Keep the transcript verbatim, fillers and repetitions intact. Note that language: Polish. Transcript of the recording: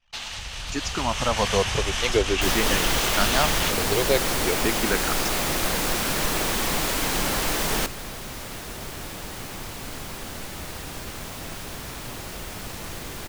Dziecko ma prawo do odpowiedniego wyżywienia i mieszkania, rozrywek i opieki lekarskiej.